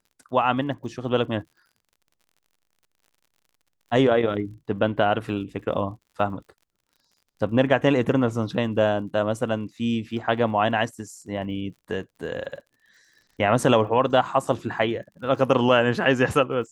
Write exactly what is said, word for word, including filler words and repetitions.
واقعه منك مش واخد بالك منها. ايوه ايوه ايوه، تبقى انت عارف الفكره، اه فاهمك. طب نرجع تاني لإترنال سانشاين ده، انت مثلا في في حاجه معينه عايز تس يعني ت... ت... يعني مثلا لو الحوار ده حصل في الحقيقه لا قدر الله، يعني مش عايز يحصل، بس